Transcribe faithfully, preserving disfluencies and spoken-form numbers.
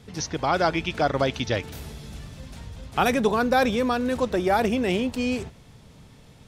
जिसके बाद आगे की कार्रवाई की जाएगी। हालांकि दुकानदार ये मानने को तैयार ही नहीं कि